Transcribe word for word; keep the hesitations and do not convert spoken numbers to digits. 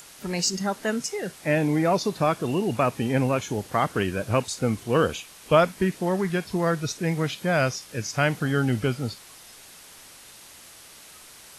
information to help them too. And we also talked a little about the intellectual property that helps them flourish. But before we get to our distinguished guests, it's time for your new business.